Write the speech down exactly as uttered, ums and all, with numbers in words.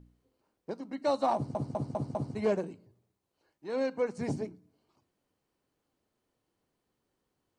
ఎందుకు? Because of దిగాడది. ఏమైపోయాడు శ్రీశ్రీ?